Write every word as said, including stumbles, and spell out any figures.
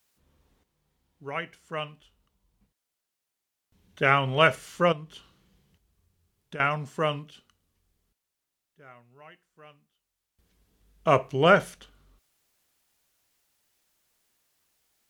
right front, down left front, down front, down right front, up left,